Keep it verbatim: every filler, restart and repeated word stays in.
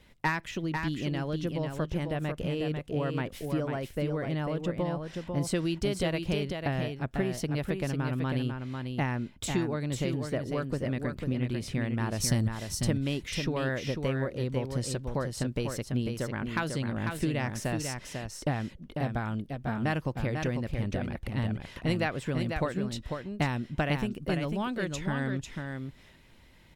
actually be actually ineligible, be ineligible for pandemic, for pandemic aid, aid or might feel or might like feel they were like ineligible. They were ineligible. And so we did so dedicate, we did dedicate a, a pretty significant, a pretty significant amount of money, amount of money um, to, um, organizations to organizations that work with immigrant work communities, with immigrant communities here in Madison, to make to sure make that they were able to support some basic needs around housing, around food access, um, about, about medical care uh, during the care pandemic. During the pandemic. And I think that was really important. But I think in the longer term,